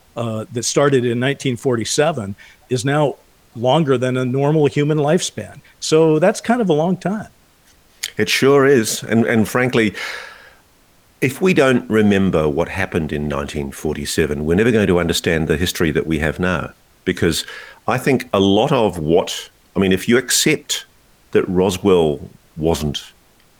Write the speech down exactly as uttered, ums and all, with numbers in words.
uh, that started in nineteen forty-seven is now longer than a normal human lifespan. So that's kind of a long time. It sure is. And, and frankly, if we don't remember what happened in nineteen forty-seven, we're never going to understand the history that we have now. Because I think a lot of what, I mean, if you accept that Roswell wasn't